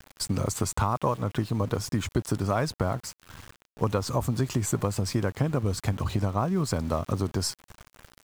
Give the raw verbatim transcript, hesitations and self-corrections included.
Da ist das Tatort natürlich immer das die Spitze des Eisbergs und das Offensichtlichste, was das jeder kennt, aber das kennt auch jeder Radiosender. Also das